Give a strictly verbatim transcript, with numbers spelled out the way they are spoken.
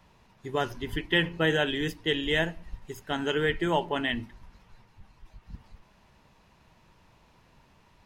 He was defeated by Louis Tellier, his Conservative opponent.